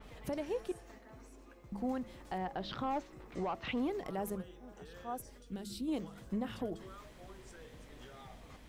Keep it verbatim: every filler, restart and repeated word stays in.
فلهيك يكون أشخاص واضحين، لازم يكون أشخاص ماشيين نحو